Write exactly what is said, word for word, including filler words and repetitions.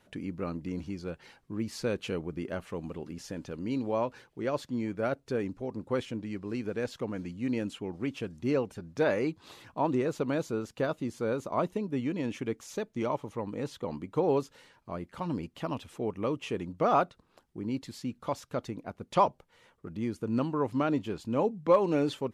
to Ibrahim Deen. He's a researcher with the Afro-Middle East Center. Meanwhile, we're asking you that uh, important question. Do you believe that Eskom and the unions will reach a deal today? On the S M Ses, Kathy says, I think the unions should accept the offer from Eskom because our economy cannot afford load shedding. But we need to see cost cutting at the top. Reduce the number of managers. No bonus for